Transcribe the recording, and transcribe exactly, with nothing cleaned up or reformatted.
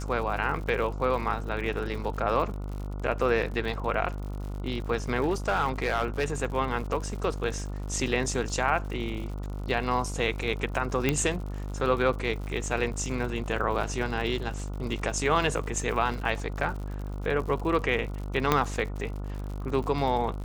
juego Aram, pero juego más la grieta del invocador. Trato de, de mejorar. Y pues me gusta, aunque a veces se pongan tóxicos, pues silencio el chat y ya no sé qué, qué tanto dicen. Solo veo que, que salen signos de interrogación ahí en las indicaciones o que se van a F K. Pero procuro que, que no me afecte. ¿Tú cómo